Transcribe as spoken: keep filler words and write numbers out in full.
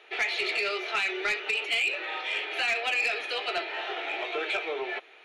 Prestige Girls Home Rugby team. So what have we got in store for them? I've got a couple of little